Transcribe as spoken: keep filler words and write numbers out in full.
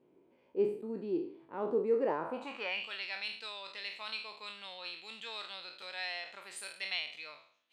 e studi autobiografici, che è in collegamento telefonico con noi. Buongiorno, dottore professor Demetrio.